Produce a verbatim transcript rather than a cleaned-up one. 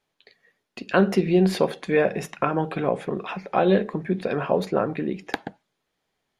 Die Antivirensoftware ist amok gelaufen und hat alle Computer im Haus lahmgelegt.